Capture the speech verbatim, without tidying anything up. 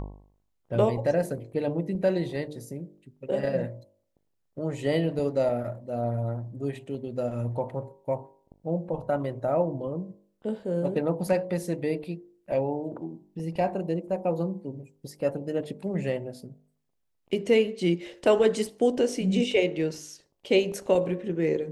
Também Nossa. interessante, porque ele é muito inteligente, assim. Tipo, ele é um gênio do, da, da, do estudo da compo- co- comportamental humano. Só que Aham. ele não consegue perceber que é o, o psiquiatra dele que está causando tudo. O psiquiatra dele é tipo um gênio, assim. Entendi. Então, uma disputa assim de gênios. Quem descobre primeiro?